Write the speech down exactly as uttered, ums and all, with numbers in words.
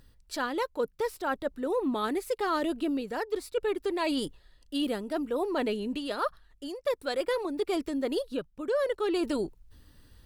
చాలా కొత్త స్టార్టప్లు మానసిక ఆరోగ్యం మీద దృష్టి పెడుతున్నాయి! ఈ రంగంలో మన ఇండియా ఇంత త్వరగా ముందుకెళ్తుందని ఎప్పుడూ అనుకోలేదు.